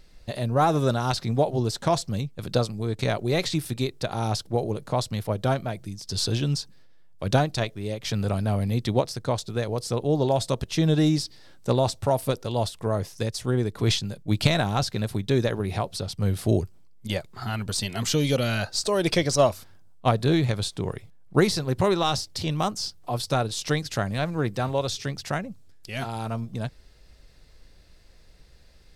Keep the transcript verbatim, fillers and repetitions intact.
And rather than asking, what will this cost me if it doesn't work out, we actually forget to ask, what will it cost me if I don't make these decisions? If I don't take the action that I know I need to, what's the cost of that? What's the, all the lost opportunities, the lost profit, the lost growth? That's really the question that we can ask, and if we do, that really helps us move forward. Yeah, one hundred percent. I'm sure you got a story to kick us off. I do have a story. Recently, probably the last ten months, I've started strength training. I haven't really done a lot of strength training. Yeah. Uh, and I'm, you know,